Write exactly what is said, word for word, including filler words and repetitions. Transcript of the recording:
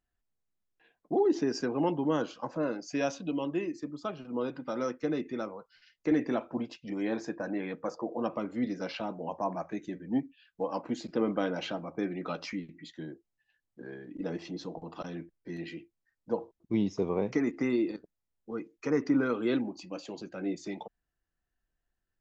Oui, oui, c'est c'est vraiment dommage. Enfin, c'est assez demandé. C'est pour ça que je demandais tout à l'heure quelle a été la, quelle a été la politique du Real cette année. Parce qu'on n'a pas vu les achats, bon, à part Mbappé qui est venu. Bon, en plus, c'était même pas un achat. Mbappé est venu gratuit puisque euh, il avait fini son contrat avec le P S G. Donc, Oui, c'est vrai. quelle était, oui, quelle a été leur réelle motivation cette année? C'est